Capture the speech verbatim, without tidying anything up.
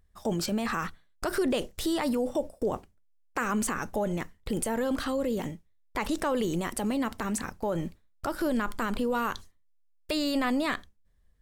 คมใช่ไหมคะก็คือเด็กที่อายุหกขวบตามสากลเนี่ยถึงจะเริ่มเข้าเรียนแต่ที่เกาหลีเนี่ยจะไม่นับตามสากลก็คือนับตามที่ว่าปีนั้นเนี่ย